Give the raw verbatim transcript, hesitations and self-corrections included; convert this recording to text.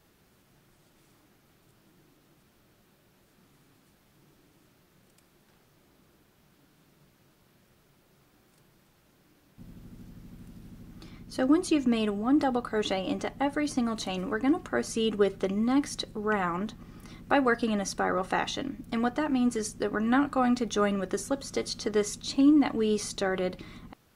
So once you've made one double crochet into every single chain, we're going to proceed with the next round by working in a spiral fashion. And what that means is that we're not going to join with the slip stitch to this chain that we started.